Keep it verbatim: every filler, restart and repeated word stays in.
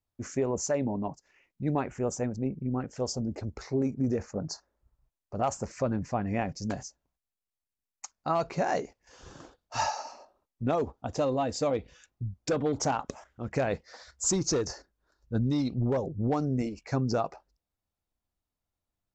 you feel the same or not. You might feel the same as me. You might feel something completely different. But that's the fun in finding out, isn't it? Okay. No, I tell a lie, sorry. Double tap. Okay. Seated. The knee, well, one knee comes up